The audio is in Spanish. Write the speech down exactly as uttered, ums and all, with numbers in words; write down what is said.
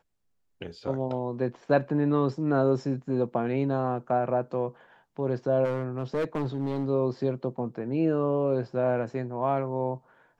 Exacto. como de estar teniendo una dosis de dopamina a cada rato por estar, no sé, consumiendo cierto contenido, estar haciendo algo.